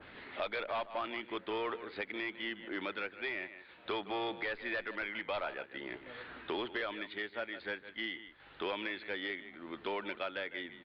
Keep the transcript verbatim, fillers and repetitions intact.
अगर आप पानी को तोड़ सकने की हिम्मत रखते हैं तो वो गैसेज ऑटोमेटिकली बाहर आ जाती हैं। तो उस पर हमने छः साल रिसर्च की, तो हमने इसका ये तोड़ निकाला है कि